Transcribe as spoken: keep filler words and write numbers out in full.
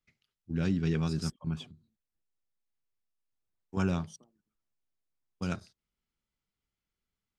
où là, il va y avoir C'est des ça. informations. Voilà, voilà.